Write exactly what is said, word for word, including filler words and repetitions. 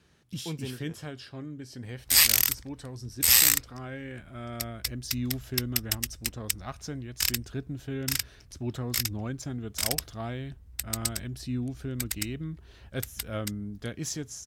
Ich, ich finde es halt schon ein bisschen heftig. Wir hatten zwanzig siebzehn drei äh, M C U-Filme, wir haben zwanzig achtzehn jetzt den dritten Film, zwanzig neunzehn wird es auch drei äh, M C U-Filme geben. Es, ähm, da ist jetzt